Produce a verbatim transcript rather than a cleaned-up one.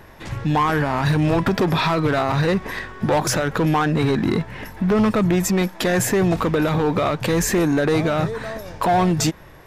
मार रहा है। मोटू तो भाग रहा है बॉक्सर को मारने के लिए। दोनों का बीच में कैसे मुकाबला होगा, कैसे लड़ेगा, कौन जीत